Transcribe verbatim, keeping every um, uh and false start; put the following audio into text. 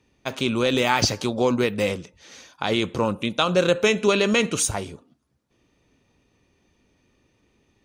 aquilo, ele acha que o golo é dele. Aí pronto, então de repente o elemento saiu.